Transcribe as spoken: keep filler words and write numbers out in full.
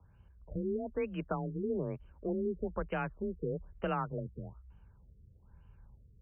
खुन्ना ते गीतांजलि ने उन्नीस सौ पचासी से तलाक ले लिया।